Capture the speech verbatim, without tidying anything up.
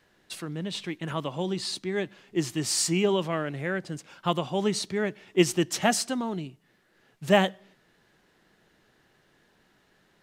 for ministry, and how the Holy Spirit is the seal of our inheritance, how the Holy Spirit is the testimony that